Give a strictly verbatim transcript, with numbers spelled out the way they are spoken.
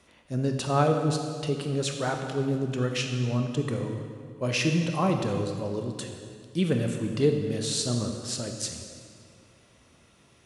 and the tide was taking us rapidly in the direction we wanted to go, why shouldn't I doze a little too, even if we did miss some of the sightseeing?